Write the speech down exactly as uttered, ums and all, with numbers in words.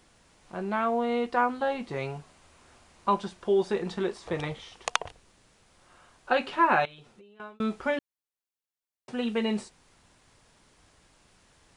And now we're downloading. I'll just pause it until it's finished. Okay, the um, previously been in.